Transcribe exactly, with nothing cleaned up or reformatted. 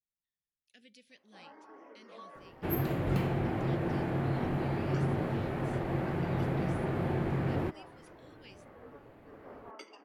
of a different light and healthy.